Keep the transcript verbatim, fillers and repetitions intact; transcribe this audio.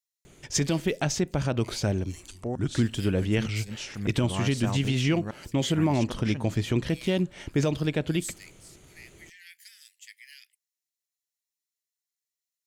C'est un fait assez paradoxal. Le culte de la Vierge est un sujet de division, non seulement entre les confessions chrétiennes, mais entre les catholiques